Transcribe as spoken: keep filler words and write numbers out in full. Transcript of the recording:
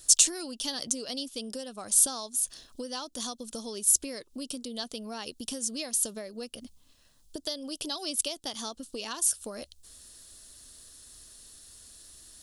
It's true, we cannot do anything good of ourselves. Without the help of the Holy Spirit, we can do nothing right because we are so very wicked. But then we can always get that help if we ask for it.